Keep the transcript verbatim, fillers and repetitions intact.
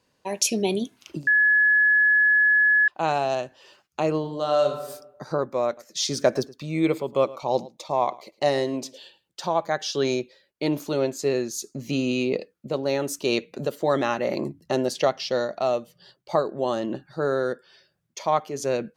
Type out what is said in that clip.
Are too many? Uh, I love her book. She's got this beautiful book called Talk, and Talk actually influences the the landscape, the formatting, and the structure of part one. Her Talk is a